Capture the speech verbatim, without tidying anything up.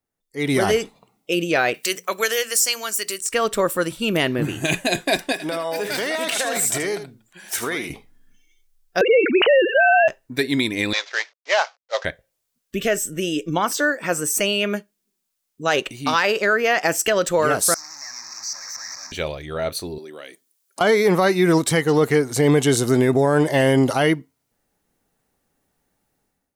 A D I. They, A D I. Did, were they the same ones that did Skeletor for the He-Man movie? No, they actually did three. Okay. That you mean Alien three? Yeah. Okay. Because the monster has the same, like, he, eye area as Skeletor. Yes. From Jella, you're absolutely right. I invite you to take a look at the images of the newborn, and I